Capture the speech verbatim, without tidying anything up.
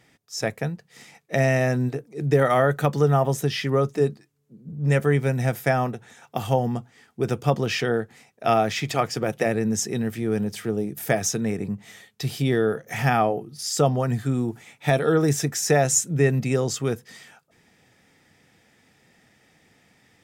second. And there are a couple of novels that she wrote that never even have found a home with a publisher. Uh, she talks about that in this interview, and it's really fascinating to hear how someone who had early success then deals with